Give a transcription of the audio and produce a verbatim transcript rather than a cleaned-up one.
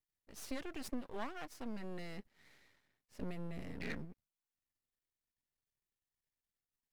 Siger du det sådan ordret som en... Øh, som en øh,